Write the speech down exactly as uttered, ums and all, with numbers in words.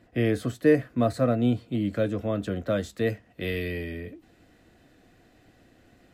えー、そして、まあ、さらに海上保安庁に対して、えー